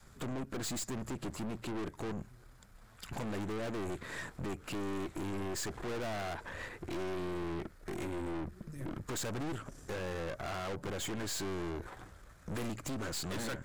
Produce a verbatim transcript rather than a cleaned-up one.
muy persistente que tiene que ver con con la idea de, de que eh, se pueda eh, eh, pues abrir eh, a operaciones eh, delictivas, ¿no? Exacto.